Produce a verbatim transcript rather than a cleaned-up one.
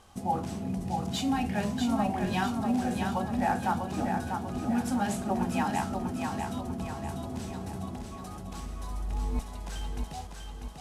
Și mai cred că în România încă se pot crea campioni. Mulțumesc, România Lea, România Lea, România Lea.